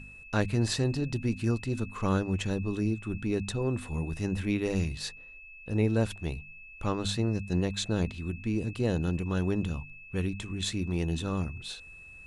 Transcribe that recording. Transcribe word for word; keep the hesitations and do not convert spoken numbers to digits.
I consented to be guilty of a crime which I believed would be atoned for within three days, and he left me, promising that the next night he would be again under my window, ready to receive me in his arms.